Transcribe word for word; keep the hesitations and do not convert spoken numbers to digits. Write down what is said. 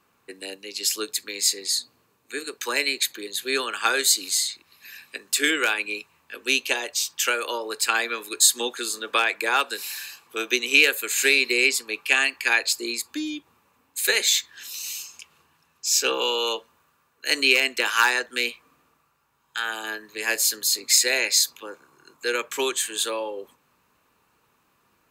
And then they just looked at me and says, we've got plenty of experience. We own houses in Toorangi and we catch trout all the time and we've got smokers in the back garden. We've been here for three days and we can't catch these beep fish. So in the end they hired me and we had some success, but their approach was all